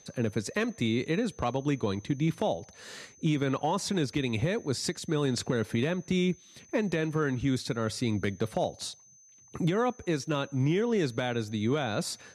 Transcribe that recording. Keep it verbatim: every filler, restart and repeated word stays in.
And if it's empty, it is probably going to default. Even Austin is getting hit with six million square feet empty, and Denver and Houston are seeing big defaults. Europe is not nearly as bad as the U S.